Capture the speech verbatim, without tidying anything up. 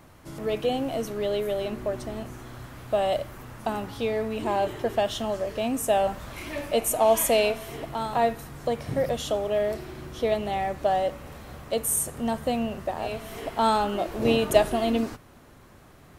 Rigging is really, really important, but um, here we have professional rigging, so it's all safe. Um, I've like hurt a shoulder here and there, but it's nothing bad. Um, we definitely